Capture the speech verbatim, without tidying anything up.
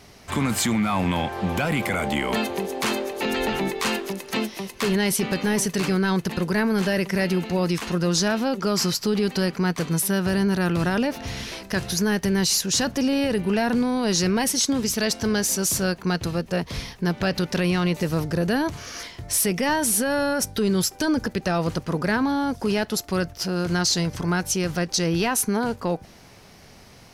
Национално Дарик Радио. единайсет и петнайсет регионалната програма на Дарик Радио Пловдив продължава. Гост в студиото е кметът на Северен Ральо Ралев. Както знаете, наши слушатели, регулярно, ежемесечно ви срещаме с кметовете на пет от районите в града. Сега за стойността на капиталовата програма, която според наша информация вече е ясна колко